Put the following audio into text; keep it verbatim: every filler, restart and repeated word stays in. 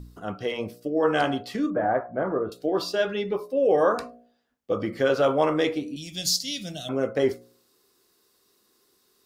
I'm paying four ninety-two back. Remember, it was four seventy before, but because I want to make it even Steven, I'm going to pay